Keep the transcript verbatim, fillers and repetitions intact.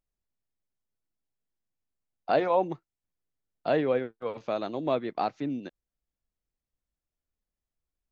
ايوه هم. ايوه ايوه فعلا هم بيبقى عارفين.